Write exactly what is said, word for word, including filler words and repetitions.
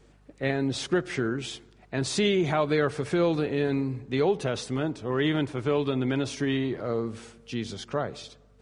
and Scriptures and see how they are fulfilled in the Old Testament or even fulfilled in the ministry of Jesus Christ.